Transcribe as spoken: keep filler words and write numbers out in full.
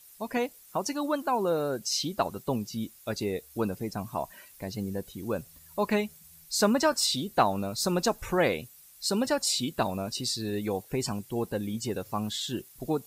OK， 好，这个问到了祈祷的动机，而且问得非常好，感谢您的提问。OK， 什么叫祈祷呢？什么叫 pray？ 什么叫祈祷呢？其实有非常多的理解的方式，不过